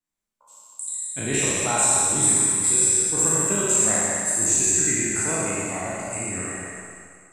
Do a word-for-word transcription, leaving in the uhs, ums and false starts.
Initial classical music releases were from Philips Records, which distributed Columbia product in Europe.